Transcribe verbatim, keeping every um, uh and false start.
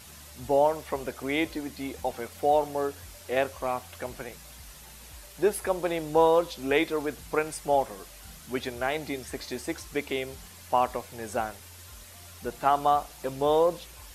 born from the creativity of a former aircraft company. This company merged later with Prince Motor, which in nineteen sixty-six became part of Nissan. The Tama emerged